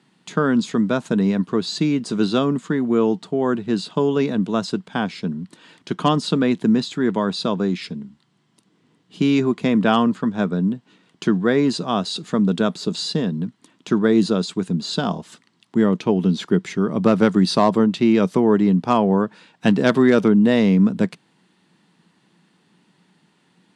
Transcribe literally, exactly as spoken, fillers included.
turns from Bethany and proceeds of his own free will toward his holy and blessed Passion, to consummate the mystery of our salvation. He who came down from heaven to raise us from the depths of sin, to raise us with himself, we are told in Scripture, above every sovereignty, authority, and power, and every other name that